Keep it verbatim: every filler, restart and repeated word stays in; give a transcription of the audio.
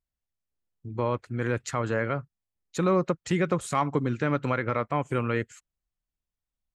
बहुत मेरे लिए अच्छा हो जाएगा। चलो तब ठीक है, तब शाम को मिलते हैं, मैं तुम्हारे घर आता हूँ, फिर हम लोग एक